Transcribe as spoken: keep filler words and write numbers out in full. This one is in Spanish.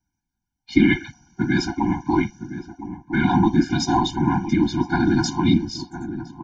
Kirk regresa como McCoy, regresa como McCoy, pero ambos disfrazados como antiguos locales de las colinas.